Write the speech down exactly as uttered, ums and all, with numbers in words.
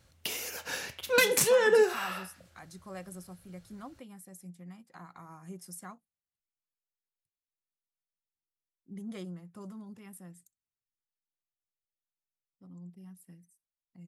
Mentira! De, casos, de colegas da sua filha que não têm acesso à internet, à, à rede social? Ninguém, né? Todo mundo tem acesso. Todo mundo tem acesso. É.